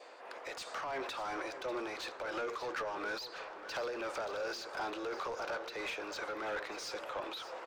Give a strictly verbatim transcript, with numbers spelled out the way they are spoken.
Its prime time is dominated by local dramas, telenovelas, and local adaptations of American sitcoms.